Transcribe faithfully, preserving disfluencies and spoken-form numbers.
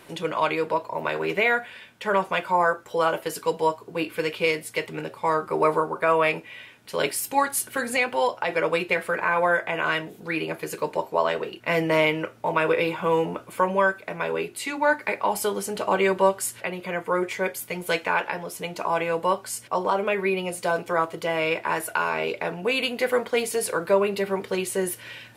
into an audiobook on my way there, turn off my car, pull out a physical book, wait for the kids, get them in the car, go wherever we're going. To like sports, for example, I've got to wait there for an hour and I'm reading a physical book while I wait. And then on my way home from work and my way to work, I also listen to audiobooks. Any kind of road trips, things like that, I'm listening to audiobooks. A lot of my reading is done throughout the day as I am waiting different places or going different places.